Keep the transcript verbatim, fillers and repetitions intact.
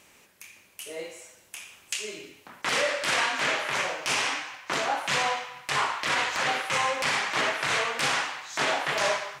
six, three. Good, one, shuffle, one, shuffle, up, shuffle, shuffle, shuffle.